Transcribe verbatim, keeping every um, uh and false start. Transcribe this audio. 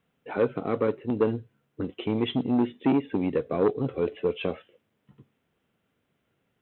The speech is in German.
metallverarbeitenden und chemischen Industrie sowie der Bau- und Holzwirtschaft.